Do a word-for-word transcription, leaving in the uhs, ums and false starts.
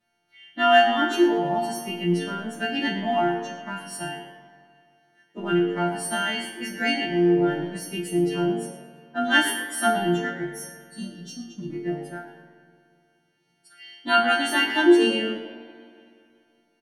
Now I want you all to speak in tongues, but even more, to prophesy. The one who prophesies is greater than the one who speaks in tongues, unless someone interprets, so that the church may be built up. Now, brothers, I come to you